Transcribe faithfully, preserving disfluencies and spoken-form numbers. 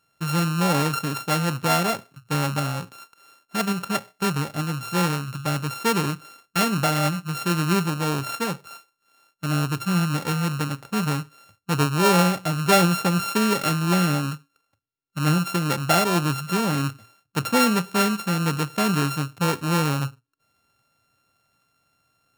even more since they had brought up thereabouts, having crept thither unobserved by the city and by the Sir Weevil ships, and all the time that it had been a quiver with a roar of guns from sea and land, announcing that battle was joined between the French and the defenders of Port Royal.